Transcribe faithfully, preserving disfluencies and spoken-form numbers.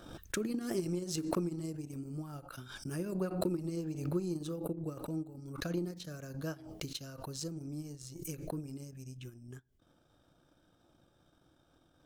Tulina emyezi kkumi n'ebiri mu mwaka naye ogw'ekkumi n'ebiri guyinza okuggwako ng'omuntu talina ky'alaga nti kyakoze mu myezi ekkumi n'ebiri gyonna.